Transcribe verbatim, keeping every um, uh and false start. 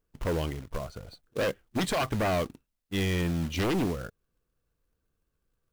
prolonging the process. Right. We talked about in January